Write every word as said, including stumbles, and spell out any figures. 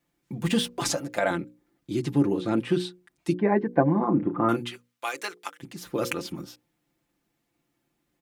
بہٕ چھُس پسند کران ییٚتہِ بہٕ روزان چھُس تِکیازِ تمام دُکان چھِ پیدل پکنہٕ کِس فٲصلس منٛز۔